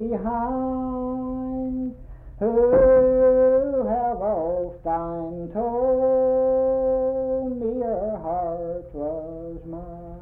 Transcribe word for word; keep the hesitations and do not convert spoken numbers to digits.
behind, who have oft-time told me your heart was mine.